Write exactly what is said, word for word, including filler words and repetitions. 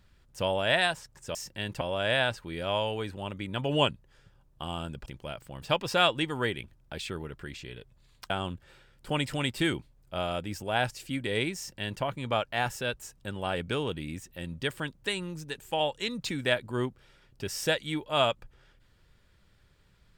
That's all I ask. And all I ask. We always want to be number one on the platforms. Help us out. Leave a rating. I sure would appreciate it. Down twenty twenty-two, uh, these last few days, and talking about assets and liabilities and different things that fall into that group to set you up